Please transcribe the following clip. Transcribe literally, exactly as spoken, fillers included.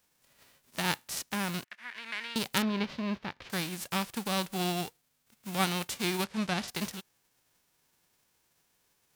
that um, apparently many ammunition factories after World War One or Two were converted into